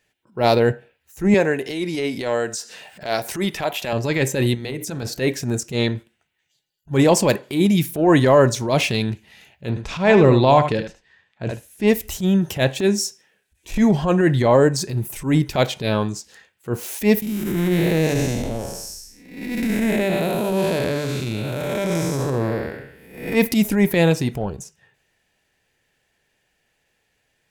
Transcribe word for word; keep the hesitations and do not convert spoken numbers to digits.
rather, three hundred eighty-eight yards, uh, three touchdowns. Like I said, he made some mistakes in this game, but he also had eighty-four yards rushing, and Tyler Lockett had fifteen catches, two hundred yards, and three touchdowns for fifty-three fantasy points.